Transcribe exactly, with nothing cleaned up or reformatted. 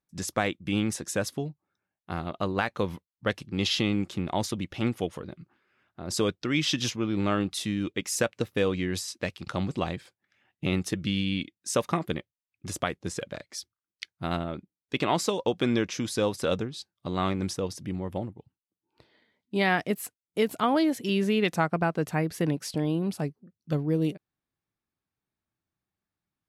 despite being successful, uh, a lack of recognition can also be painful for them. Uh, so a three should just really learn to accept the failures that can come with life and to be self-confident despite the setbacks. Uh, they can also open their true selves to others, allowing themselves to be more vulnerable. Yeah, it's it's always easy to talk about the types in extremes, like the really